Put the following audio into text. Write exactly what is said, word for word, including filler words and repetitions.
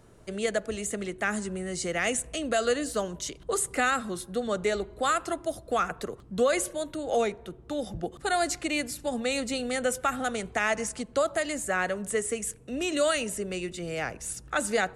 Academia da Polícia Militar de Minas Gerais, em Belo Horizonte. Os carros do modelo quatro por quatro dois ponto oito turbo foram adquiridos por meio de emendas parlamentares que totalizaram dezesseis milhões e meio de reais. As viaturas